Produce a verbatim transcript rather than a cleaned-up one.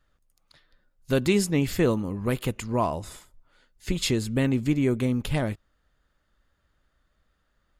The Disney film Wreck-It Ralph features many video game characters.